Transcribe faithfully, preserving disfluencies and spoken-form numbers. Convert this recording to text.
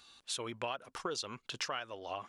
So he bought a prism to try the law,